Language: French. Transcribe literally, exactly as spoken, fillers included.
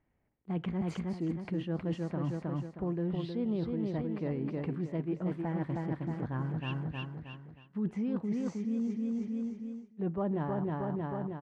La gratitude que je ressens pour le généreux accueil que vous avez offert à cet ouvrage. Vous dire aussi le bonheur